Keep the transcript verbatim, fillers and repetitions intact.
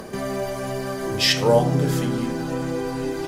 and stronger for you.